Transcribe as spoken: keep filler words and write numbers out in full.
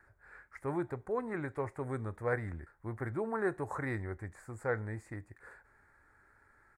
что вы-то поняли то, что вы натворили. Вы придумали эту хрень, вот эти социальные сети.